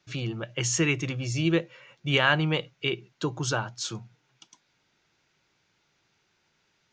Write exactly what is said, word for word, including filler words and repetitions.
film e serie televisive di anime e tokusatsu.